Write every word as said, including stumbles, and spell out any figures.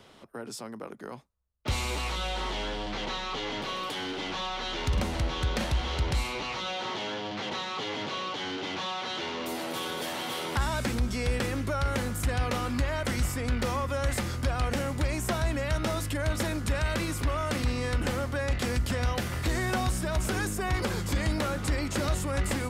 write a song about a girl. I've been getting burnt out on every single verse about her waistline and those curves and daddy's money in her bank account. It all sounds the same thing, my day just went to